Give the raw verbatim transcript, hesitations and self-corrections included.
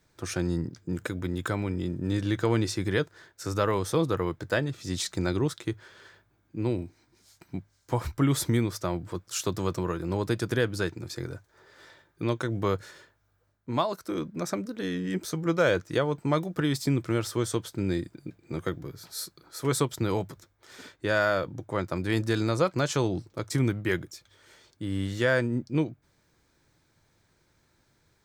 потому что они как бы никому, ни, ни для кого не секрет. Со здоровый сон, здоровое питание, физические нагрузки, ну, плюс-минус там вот что-то в этом роде. Но вот эти три обязательно всегда. Но как бы мало кто, на самом деле, им соблюдает. Я вот могу привести, например, свой собственный, ну, как бы, свой собственный опыт. Я буквально там две недели назад начал активно бегать. И я, ну,